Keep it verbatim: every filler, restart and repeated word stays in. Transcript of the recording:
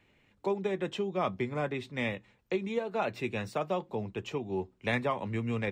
ကုန်သည်တချို့ကဘင်္ဂလားဒေ့ရှ်နဲ့အိန္ဒိယကအခြေခံစားသောက်ကုန်တချို့ကိုလမ်းကြောင်းအမျိုးမျိုးနဲ့